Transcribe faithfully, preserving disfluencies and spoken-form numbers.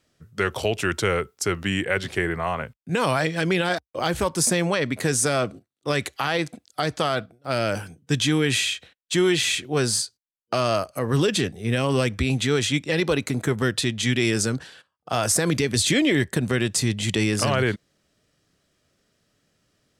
their culture to to be educated on it. No, I, I mean, I, I felt the same way because uh, like I I thought uh, the Jewish Jewish was uh, a religion, you know, like being Jewish. You, anybody can convert to Judaism. Uh, Sammy Davis Junior converted to Judaism. Oh, I didn't.